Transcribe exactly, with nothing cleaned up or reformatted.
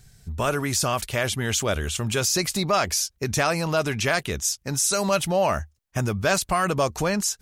Buttery soft cashmere sweaters from just sixty bucks, Italian leather jackets, and so much more. And the best part about Quince,